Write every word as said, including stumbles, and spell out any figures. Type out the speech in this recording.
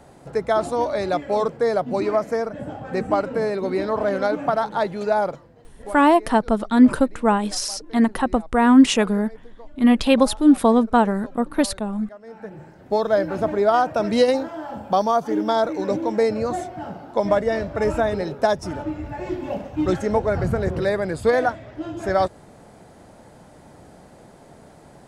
En este caso, el aporte, el apoyo va a ser de parte del gobierno regional para ayudar. Fry a cup of uncooked rice and a cup of brown sugar in a tablespoonful of butter or Crisco. Por las empresas privadas también vamos a firmar unos convenios con varias empresas en el Táchira. Lo hicimos con la empresa Nestlé de Venezuela. Se va